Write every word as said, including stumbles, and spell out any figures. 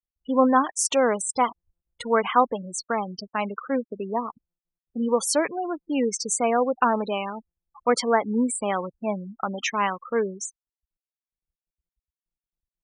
He will not stir a step toward helping his friend to find a crew for the yacht, and he will certainly refuse to sail with Armadale or to let me sail with him on the trial cruise.